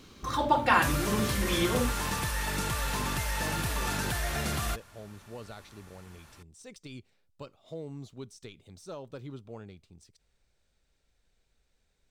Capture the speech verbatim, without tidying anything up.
เขาประกาศอยู่บนทีวีว่าHolmes was actually born in eighteen sixty, but Holmes would state himself that he was born in eighteen sixty.